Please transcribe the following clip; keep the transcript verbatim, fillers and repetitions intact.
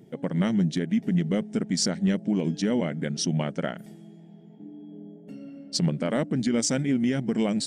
pernah menjadi penyebab terpisahnya Pulau Jawa dan Sumatera. Sementara penjelasan ilmiah berlangsung